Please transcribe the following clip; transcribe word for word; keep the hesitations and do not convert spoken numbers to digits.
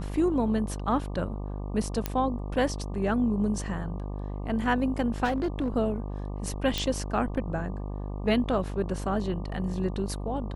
A few moments after, Mister Fogg pressed the young woman's hand, and having confided to her his precious carpet-bag, went off with the sergeant and his little squad.